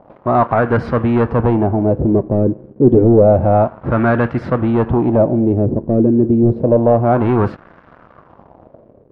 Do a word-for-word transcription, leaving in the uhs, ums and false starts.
وأقعد الصبية بينهما ثم قال ادعواها، فمالت الصبية إلى أمها فقال النبي صلى الله عليه وسلم